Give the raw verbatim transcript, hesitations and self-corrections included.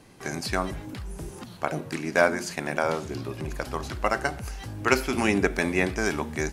atención para utilidades generadas del dos mil catorce para acá, pero esto es muy independiente de lo que